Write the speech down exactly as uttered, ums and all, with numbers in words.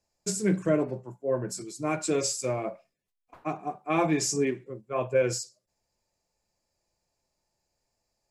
just an incredible performance. It was not just uh, obviously Valdez